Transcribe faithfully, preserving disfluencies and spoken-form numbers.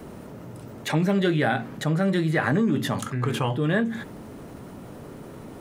정상적이 정상적이지 않은 요청 음. 그렇죠. 또는